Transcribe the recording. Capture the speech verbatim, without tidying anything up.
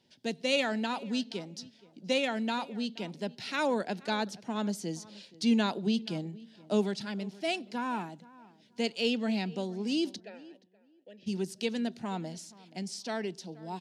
But they are not weakened. They are not weakened. The power of God's promises do not weaken over time. And thank God that Abraham believed God when he was given the promise and started to walk